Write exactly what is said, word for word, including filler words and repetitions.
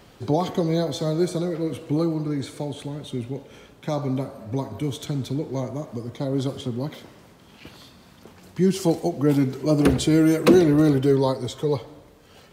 Black on the outside of this. I know it looks blue under these false lights, so it's what carbon black does tend to look like that, but the car is actually black. Beautiful upgraded leather interior. Really, really do like this colour.